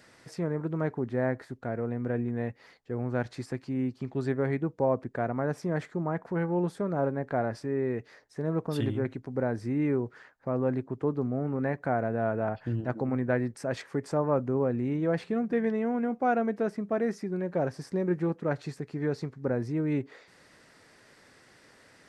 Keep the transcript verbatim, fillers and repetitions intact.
Sim, eu lembro do Michael Jackson, cara. Eu lembro ali, né, de alguns artistas que, que inclusive é o rei do pop, cara. Mas assim, eu acho que o Michael foi revolucionário, né, cara? Você você lembra quando ele veio Sim, aqui pro Brasil, falou ali com todo mundo, né, cara, da, da, da sim. comunidade, de- acho que foi de Salvador ali. E eu acho que não teve nenhum, nenhum parâmetro assim parecido, né, cara? Você se lembra de outro artista que veio assim pro Brasil